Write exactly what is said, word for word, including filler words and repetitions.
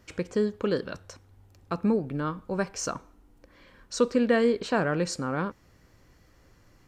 perspektiv på livet. Att mogna och växa. Så till dig, kära lyssnare.